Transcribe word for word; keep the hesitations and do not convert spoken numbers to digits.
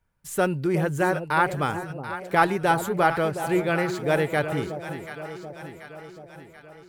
सन् दुई हजार आठमा कालिदासुबाट श्रीगणेश गरेका थिए।